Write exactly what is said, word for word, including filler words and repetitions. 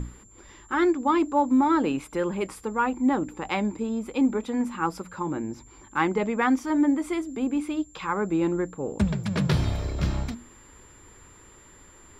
And why Bob Marley still hits the right note for M Ps in Britain's House of Commons. I'm Debbie Ransom and this is B B C Caribbean Report.